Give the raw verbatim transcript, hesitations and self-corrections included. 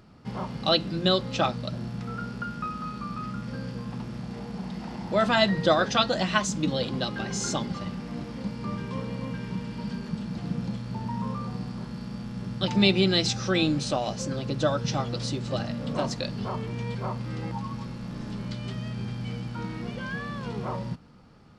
I like milk chocolate. Or if I have dark chocolate, it has to be lightened up by something. Like maybe a nice cream sauce and like a dark chocolate souffle. That's good.